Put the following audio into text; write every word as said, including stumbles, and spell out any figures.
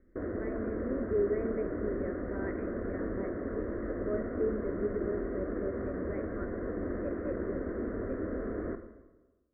Finally, they went back to their car and their hearts ached upon seeing the visible scratches and bite marks that had been inflicted.